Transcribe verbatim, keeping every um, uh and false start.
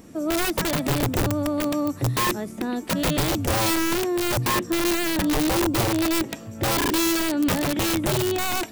ओ सहबो असांखे ॻाल्हाईंदे तुंहिंजी मर्ज़ी